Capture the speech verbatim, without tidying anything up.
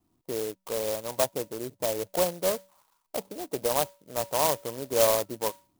que con un pase de turista hay descuentos, o si no te tomás, nos tomamos un micro tipo